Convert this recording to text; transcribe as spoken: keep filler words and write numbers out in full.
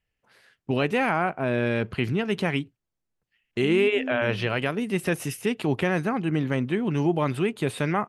pour aider à euh, prévenir les caries. Et euh, j'ai regardé des statistiques au Canada en deux mille vingt-deux, au Nouveau-Brunswick, il y a seulement